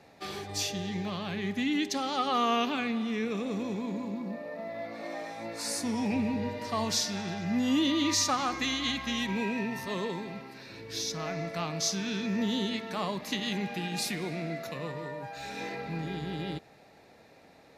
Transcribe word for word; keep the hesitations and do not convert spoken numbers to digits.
亲爱的战友，宋涛是你杀敌的母后，山岗是你高挺的胸口。你